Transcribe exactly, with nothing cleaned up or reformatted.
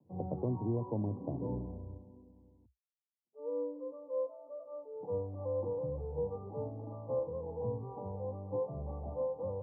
Corazón Río, ¿cómo estás?